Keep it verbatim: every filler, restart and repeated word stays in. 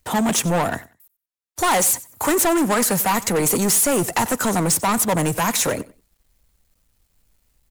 how much more? Plus, Quince only works with factories that use safe, ethical, and responsible manufacturing.